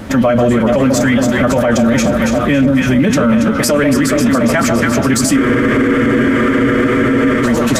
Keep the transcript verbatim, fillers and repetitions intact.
viability of our coal industry and our coal-fired generation. In the midterm, accelerating the research and carbon capture will produce a